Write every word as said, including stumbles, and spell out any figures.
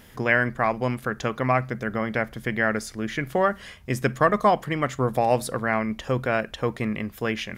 glaring problem for Tokamak that they're going to have to figure out a solution for is the protocol pretty much revolves around Toka token inflation.